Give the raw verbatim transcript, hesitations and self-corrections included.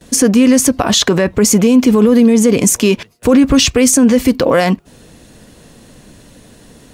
Së dielës së Pashkëve, presidenti Volodymyr Zelenski foli për shpresën dhe fitoren.